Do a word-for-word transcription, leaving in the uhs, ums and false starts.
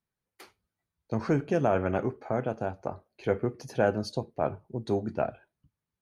De sjuka larverna upphörde att äta, kröp upp till trädens toppar och dog där.